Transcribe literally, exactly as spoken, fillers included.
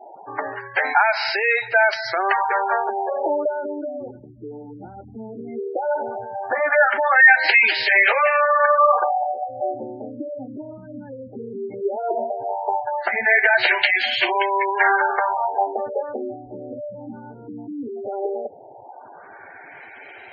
aceitação. Sem vergonha, sim, Senhor. Se negaste o que sou.